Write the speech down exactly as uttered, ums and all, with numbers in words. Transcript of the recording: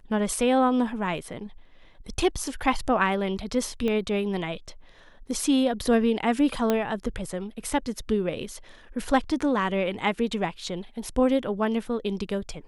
not a sail on the horizon. The tips of Crespo Island had disappeared during the night. The sea, absorbing every color of the prism except its blue rays, reflected the latter in every direction and sported a wonderful indigo tint.